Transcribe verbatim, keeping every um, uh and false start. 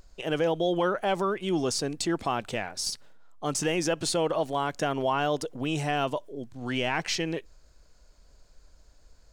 and available wherever you listen to your podcasts. On today's episode of Locked On Wild, we have reaction